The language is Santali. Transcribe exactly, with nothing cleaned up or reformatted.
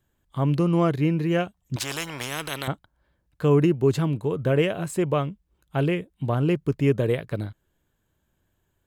ᱟᱢ ᱫᱚ ᱱᱚᱶᱟ ᱨᱤᱱ ᱨᱮᱭᱟᱜ ᱡᱮᱞᱮᱧ ᱢᱮᱭᱟᱫ ᱟᱱᱟᱜ ᱠᱟᱹᱣᱰᱤ ᱵᱳझᱟᱢ ᱜᱚᱜ ᱫᱟᱲᱮᱭᱟᱜᱼᱟ ᱥᱮ ᱵᱟᱝ ᱟᱞᱮ ᱵᱟᱝᱞᱮ ᱯᱟᱹᱛᱭᱟᱹᱣ ᱫᱟᱲᱮᱭᱟᱜ ᱠᱟᱱᱟ ᱾